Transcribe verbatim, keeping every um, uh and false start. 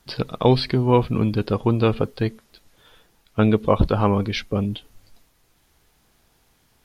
ausgeworfen und der darunter verdeckt angebrachte Hammer gespannt.